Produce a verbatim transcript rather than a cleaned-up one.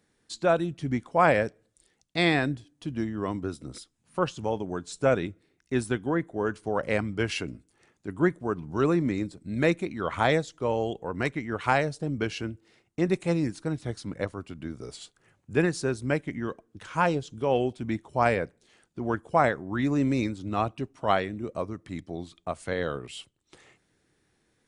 study to be quiet, and to do your own business. First of all, the word study is the Greek word for ambition. The Greek word really means make it your highest goal or make it your highest ambition, indicating it's going to take some effort to do this. Then it says make it your highest goal to be quiet. The word quiet really means not to pry into other people's affairs.